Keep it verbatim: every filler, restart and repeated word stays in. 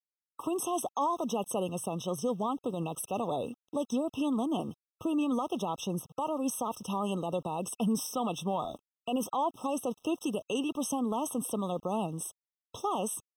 Quince has all the jet-setting essentials you'll want for your next getaway, like European linen, premium luggage options, buttery soft Italian leather bags, and so much more. And is all priced at fifty to eighty percent less than similar brands. Plus,